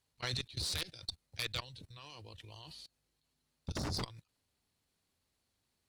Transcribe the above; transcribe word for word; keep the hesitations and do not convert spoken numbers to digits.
Why did you say that? I don't know about love. This is on